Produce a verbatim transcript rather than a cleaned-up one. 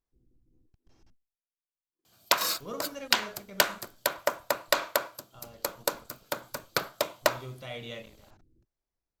और बंदे को याद क्या बेटा मुझे उतना आइडिया नहीं था